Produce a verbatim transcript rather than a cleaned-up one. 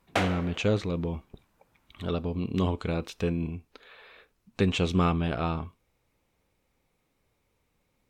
nemáme čas, lebo, lebo mnohokrát ten, ten čas máme a